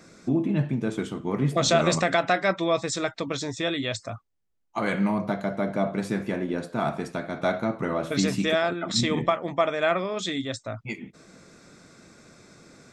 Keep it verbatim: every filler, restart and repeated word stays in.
Tú tienes pinta de ser O socorrista, sea, pero de no. esta cataca tú haces el acto presencial y ya está. A ver, no taca taca presencial y ya está. Haces taca taca, pruebas físicas, Presencial, sí, un par, obviamente. un par de largos y ya está.